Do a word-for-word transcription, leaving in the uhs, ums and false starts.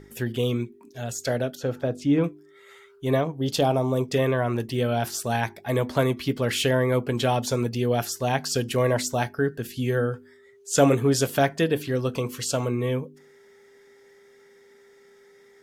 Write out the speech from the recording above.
three game uh, startup. So if that's you, you know, reach out on LinkedIn or on the D O F Slack. I know plenty of people are sharing open jobs on the D O F Slack. So join our Slack group if you're someone who's affected, if you're looking for someone new.